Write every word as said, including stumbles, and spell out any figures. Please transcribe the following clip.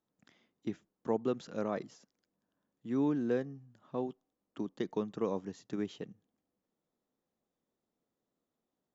if problems arise, you learn how to take control of the situation